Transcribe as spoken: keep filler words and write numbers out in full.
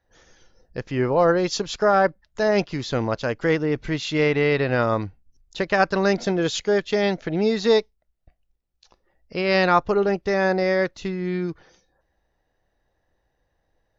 If you've already subscribed, thank you so much. I greatly appreciate it. And um, check out the links in the description for the music. And I'll put a link down there to